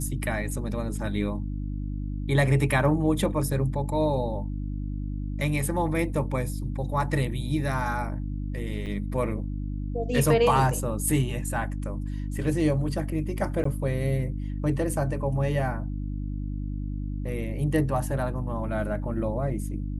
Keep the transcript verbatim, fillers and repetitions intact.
clásica en ese momento cuando salió. Y la criticaron mucho por ser un poco, en ese momento, pues un poco atrevida eh, por esos Diferente. pasos. Sí, exacto. Sí recibió muchas críticas, pero fue, fue interesante cómo ella eh, intentó hacer algo nuevo, la verdad, con Loba y sí.